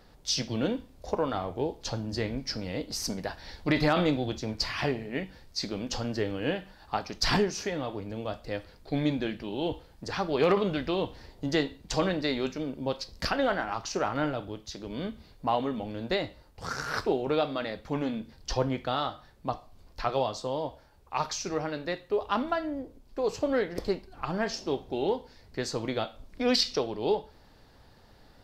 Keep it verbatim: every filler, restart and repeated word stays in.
지구는 코로나하고 전쟁 중에 있습니다. 우리 대한민국은 지금 잘 지금 전쟁을 아주 잘 수행하고 있는 것 같아요. 국민들도 이제 하고 여러분들도 이제 저는 이제 요즘 뭐 가능한 한 악수를 안 하려고 지금 마음을 먹는데 하도 오래간만에 보는 저니까 막 다가와서 악수를 하는데 또 암만 또 손을 이렇게 안 할 수도 없고 그래서 우리가 의식적으로